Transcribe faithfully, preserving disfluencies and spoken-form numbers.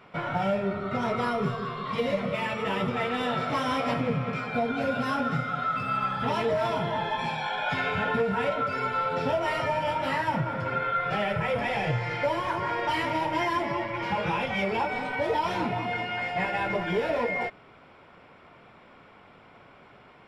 Thì trời đâu chỉ lấy gà bị đại như vậy đó. Trời ơi cũng như không nói chưa thật chưa thấy có ba con lắm nào đây thấy thấy rồi có ba con thấy không không phải nhiều lắm đúng rồi nè nè một dĩa luôn.